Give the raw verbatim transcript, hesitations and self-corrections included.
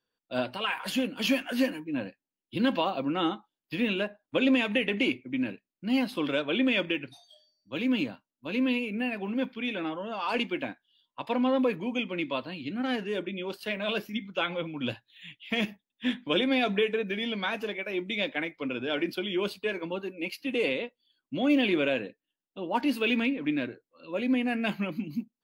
தலா அஸ்வின் அஸ்வின் அஸ்வின் அப்படின்னாரு. என்னப்பா அப்படின்னா திடீர்னு இல்ல வலிமை அப்டேட் எப்படி அப்படின்னாரு. என்னையா சொல்ற வலிமை அப்டேட்? வலிமையா? வலிமை என்ன எனக்கு ஒண்ணுமே புரியல. நான் ரொம்ப ஆடி போயிட்டேன். அப்புறமா தான் போய் கூகுள் பண்ணி பார்த்தேன். என்னடா இது அப்படின்னு யோசிச்சா என்னால சிரிப்பு தாங்கவே முடியல. வலிமை அப்டேட் திடீர்னு மேட்ச்ல கேட்டா எப்படிங்க கனெக்ட் பண்றது அப்படின்னு சொல்லி யோசிச்சுட்டே இருக்கும்போது நெக்ஸ்ட் டே மோயின் அலி வராரு. வாட் இஸ் வலிமை அப்படின்னாரு. வலிமைனா என்ன?